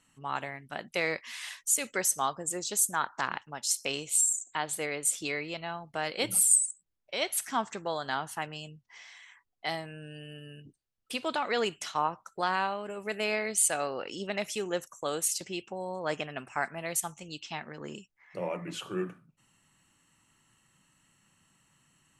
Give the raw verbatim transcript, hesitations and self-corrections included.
modern, but they're super small because there's just not that much space as there is here, you know, but it's it's comfortable enough. I mean, um people don't really talk loud over there, so even if you live close to people, like in an apartment or something, you can't really. Oh, I'd be screwed.